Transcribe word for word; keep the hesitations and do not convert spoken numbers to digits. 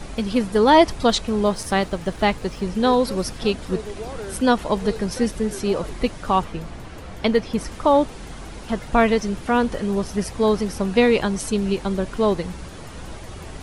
In his delight, Plushkin lost sight of the fact that his nose was caked with snuff of the consistency of thick coffee, and that his coat had parted in front and was disclosing some very unseemly underclothing.